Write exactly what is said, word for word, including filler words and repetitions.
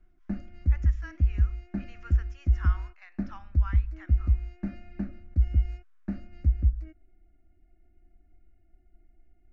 Patterson Hill, University Town and Tong Wai Temple.